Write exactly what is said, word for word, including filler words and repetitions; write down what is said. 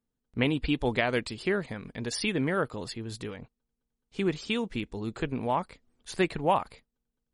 Many people gathered to hear him and to see the miracles he was doing. He would heal people who couldn't walk so they could walk.